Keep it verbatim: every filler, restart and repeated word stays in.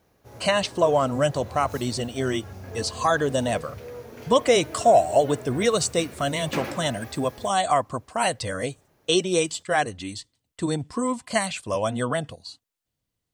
Cash flow on rental properties in Erie is harder than ever. Book a call with the Real Estate Financial Planner to apply our proprietary eighty-eight strategies to improve cash flow on your rentals.